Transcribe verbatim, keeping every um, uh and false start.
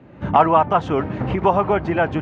আৰু আতাচুৰ শিৱসাগৰ জিলাৰ